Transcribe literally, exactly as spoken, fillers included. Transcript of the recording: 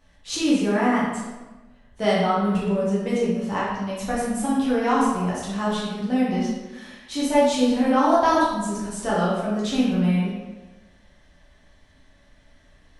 She's your aunt. Then, on Winterbourne's admitting the fact and expressing some curiosity as to how she had learned it, she said she had heard all about Missus Costello from the chambermaid.